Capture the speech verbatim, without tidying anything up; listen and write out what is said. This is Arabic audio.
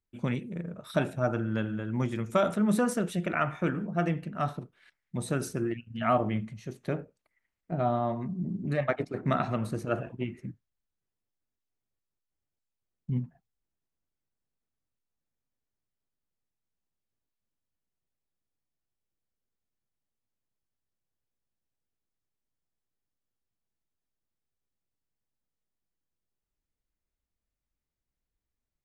يكون خلف هذا المجرم. ففي المسلسل بشكل عام حلو. هذا يمكن آخر مسلسل يعني عربي يمكن شفته. آم، زي ما قلت لك ما أحضر مسلسلات حديثة. مم.